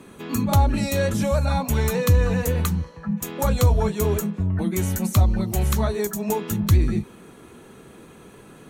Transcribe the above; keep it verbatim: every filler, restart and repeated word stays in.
Mbami et Jola mwe. Woyo woyo, moi responsable moi gon foyer pour m'occuper.